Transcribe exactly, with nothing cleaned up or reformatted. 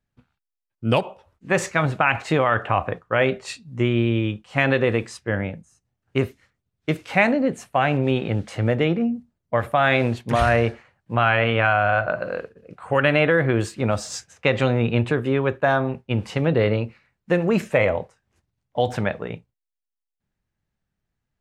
Nope. This comes back to our topic, right? The candidate experience. If if candidates find me intimidating or find my my uh, coordinator who's you know scheduling the interview with them intimidating, then we failed ultimately.